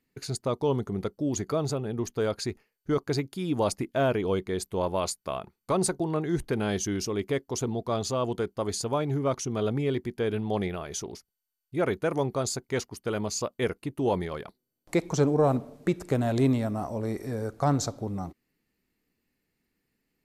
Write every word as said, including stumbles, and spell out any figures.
tuhatyhdeksänsataakolmekymmentäkuusi kansanedustajaksi, hyökkäsi kiivaasti äärioikeistoa vastaan. Kansakunnan yhtenäisyys oli Kekkosen mukaan saavutettavissa vain hyväksymällä mielipiteiden moninaisuus. Jari Tervon kanssa keskustelemassa Erkki Tuomioja. Kekkosen uran pitkänä linjana oli kansakunnan